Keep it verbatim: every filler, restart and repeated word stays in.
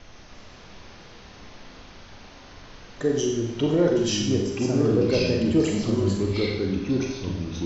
Как же дурак и швед, самый богатый актер, самый богатый актер, самый